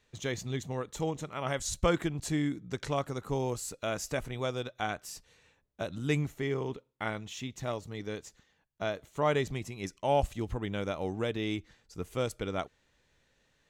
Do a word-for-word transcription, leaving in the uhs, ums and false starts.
It's Jason Loosemore at Taunton, and I have spoken to the clerk of the course, uh, Stephanie Weatherd at, at Lingfield, and she tells me that uh, Friday's meeting is off. You'll probably know that already. So the first bit of that.